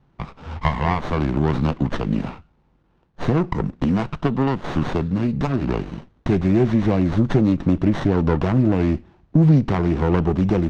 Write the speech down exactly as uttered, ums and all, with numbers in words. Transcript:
a hlásali rôzne učenia. Celkom inak to bolo v susednej Galilei. Keď Ježiš aj s učeníkmi prišiel do Galilei, uvítali ho, lebo videli